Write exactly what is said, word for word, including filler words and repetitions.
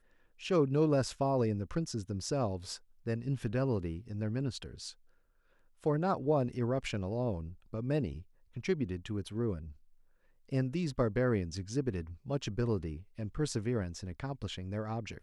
showed no less folly in the princes themselves than infidelity in their ministers. For not one eruption alone, but many, contributed to its ruin, and these barbarians exhibited much ability and perseverance in accomplishing their object.